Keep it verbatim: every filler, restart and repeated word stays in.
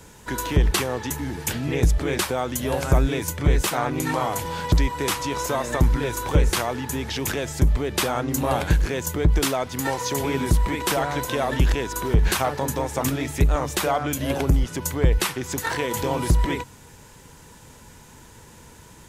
Que quelqu'un dit une, une espèce d'alliance à l'espèce animale. Je déteste dire ça, ça me blesse presque à l'idée que je reste ce bête d'animal. Respecte la dimension et le spectacle car l'irrespect a tendance à me laisser instable. L'ironie se paie et se crée dans le spectacle.